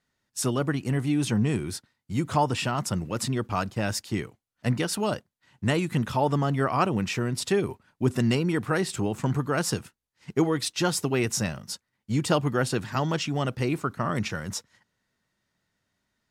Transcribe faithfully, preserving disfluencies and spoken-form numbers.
Celebrity interviews or news, you call the shots on what's in your podcast queue. And guess what? Now you can call them on your auto insurance too with the Name Your Price tool from Progressive. It works just the way it sounds. You tell Progressive how much you want to pay for car insurance.